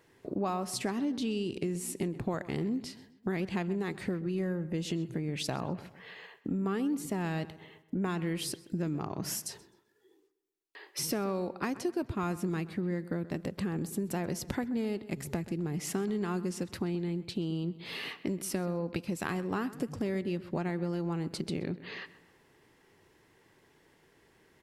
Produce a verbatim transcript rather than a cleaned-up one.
While strategy is important, right, having that career vision for yourself, mindset matters the most. So I took a pause in my career growth at the time since I was pregnant, expected my son in August of twenty nineteen. And so because I lacked the clarity of what I really wanted to do,